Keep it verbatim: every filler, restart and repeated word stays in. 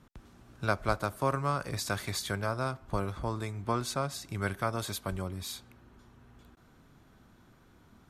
La plataforma está gestionada por el holding Bolsas y Mercados Españoles.